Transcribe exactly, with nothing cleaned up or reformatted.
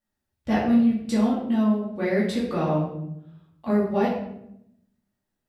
that when you don't know where to go or what